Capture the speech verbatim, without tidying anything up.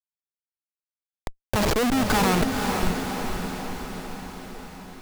Последний король.